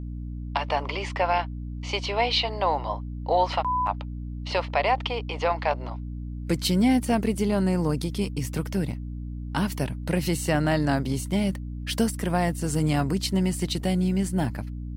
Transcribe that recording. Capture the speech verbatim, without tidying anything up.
От английского situation normal, all f*** up. Все в порядке, идем ко дну. Подчиняется определенной логике и структуре. Автор профессионально объясняет, что скрывается за необычными сочетаниями знаков,